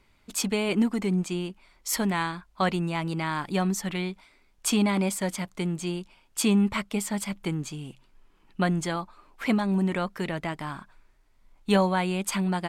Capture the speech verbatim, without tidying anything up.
집에 누구든지 소나 어린 양이나 염소를 진 안에서 잡든지 진 밖에서 잡든지 먼저 회막문으로 끌어다가 여호와의 장막